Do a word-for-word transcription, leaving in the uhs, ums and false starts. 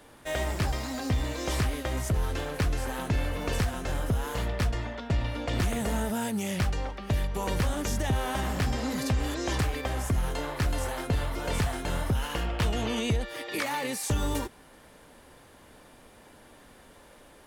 Милование, повод ждать. Я рисую